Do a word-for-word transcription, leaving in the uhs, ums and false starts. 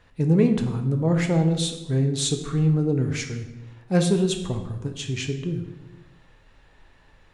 In the meantime, the Marchioness reigns supreme in the nursery, as it is proper that she should do.